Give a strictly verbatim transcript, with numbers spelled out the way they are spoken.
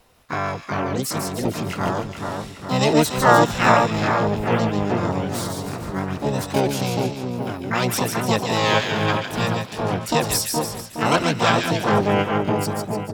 Uh, I released a subscription card, and it was called How Now forty Movies. It was coaching, mindset to get there, and tips. I let my dad take over.